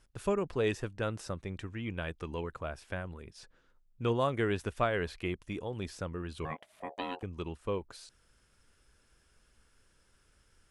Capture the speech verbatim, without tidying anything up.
The photoplays have done something to reunite the lower-class families. No longer is the fire escape the only summer resort for big and little folks.